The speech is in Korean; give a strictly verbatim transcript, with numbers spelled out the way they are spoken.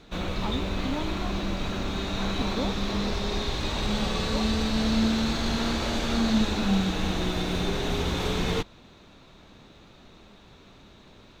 아니 그냥 정도?